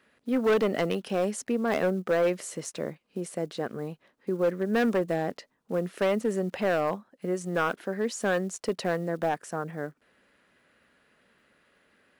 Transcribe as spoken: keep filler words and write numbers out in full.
"You would in any case be my own brave sister," he said gently, "who would remember that, when France is in peril, it is not for her sons to turn their backs on her."